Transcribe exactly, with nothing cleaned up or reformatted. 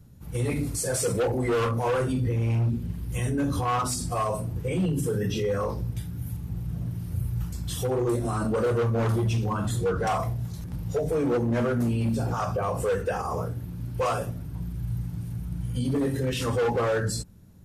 in excess of what we are already paying and the cost of paying for the jail totally on whatever mortgage you want to work out. Hopefully we'll never need to opt out for a dollar. But even if Commissioner Hogarth's